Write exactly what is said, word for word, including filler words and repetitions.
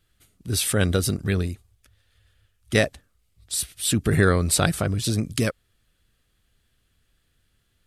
this friend doesn't really get superhero and sci-fi movies, doesn't get